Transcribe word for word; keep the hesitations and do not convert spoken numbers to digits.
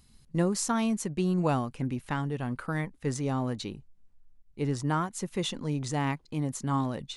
No science of being well can be founded on current physiology. It is not sufficiently exact in its knowledge.